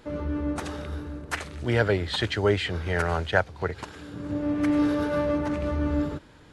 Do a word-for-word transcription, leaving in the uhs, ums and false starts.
We have a situation here on Chappaquiddick.